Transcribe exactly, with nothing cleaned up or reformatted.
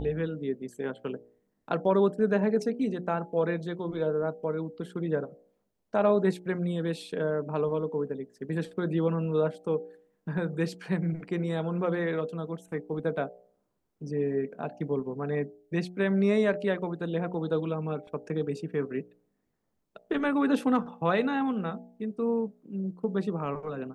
Level দিয়ে দিছে আসলে। আর পরবর্তীতে দেখা গেছে কি যে তার পরের যে কবিরা, তার পরের উত্তরসূরি যারা, তারাও দেশপ্রেম নিয়ে বেশ আহ, ভালো ভালো কবিতা লিখছে। বিশেষ করে জীবনানন্দ দাশ তো দেশপ্রেমকে নিয়ে এমন ভাবে রচনা করছে কবিতাটা যে আর কি বলবো, মানে দেশপ্রেম নিয়েই আর কি আর কবিতা লেখা কবিতাগুলো আমার সব থেকে বেশি ফেভারিট। প্রেমের কবিতা শোনা হয় না এমন না, কিন্তু উম, খুব বেশি ভালো লাগে না।